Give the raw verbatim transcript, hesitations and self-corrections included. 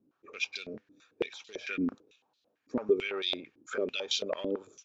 Christian expression from the very foundation of